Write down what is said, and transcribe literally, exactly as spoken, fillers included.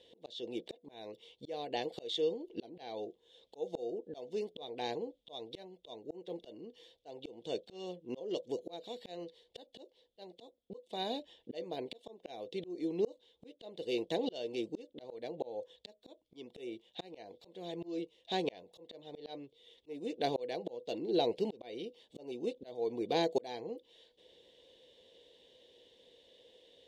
và sự nghiệp cách mạng do Đảng khởi xướng, lãnh đạo, cổ vũ, động viên toàn Đảng, toàn dân, toàn quân trong tỉnh tận dụng thời cơ, nỗ lực vượt qua khó khăn, thách thức, tăng tốc, bứt phá, đẩy mạnh các phong trào thi đua yêu nước, quyết tâm thực hiện thắng lợi nghị quyết Đại hội Đảng bộ các cấp nhiệm kỳ hai nghìn không trăm hai mươi đến hai nghìn không trăm hai mươi lăm, nghị quyết Đại hội Đảng bộ tỉnh lần thứ mười bảy và nghị quyết Đại hội mười ba của Đảng.